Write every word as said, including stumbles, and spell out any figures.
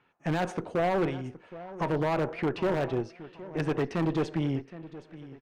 And that's the quality of a lot of pure tail hedges, is that they tend to just be